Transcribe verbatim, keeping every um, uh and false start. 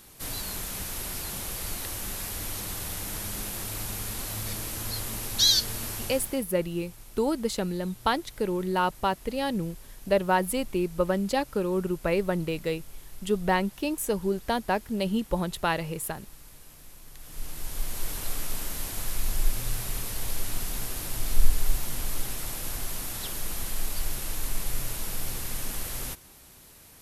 ਇਸ ਦੇ ਜ਼ਰੀਏ ਦੋ ਦਸ਼ਮਲਵ ਪੰਜ ਕਰੋੜ ਲਾਭਪਾਤਰੀਆਂ ਨੂੰ ਦਰਵਾਜ਼ੇ ਤੇ ਬਵੰਜਾ ਕਰੋੜ ਰੁਪਏ ਵੰਡੇ ਗਏ, ਜੋ ਬੈਂਕਿੰਗ ਸਹੂਲਤਾਂ ਤੱਕ ਨਹੀਂ ਪਹੁੰਚ ਪਾ ਰਹੇ ਸਨ।